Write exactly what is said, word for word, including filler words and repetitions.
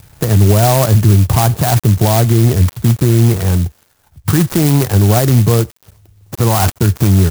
and well and doing podcasts and blogging and speaking and preaching and writing books for the last thirteen years.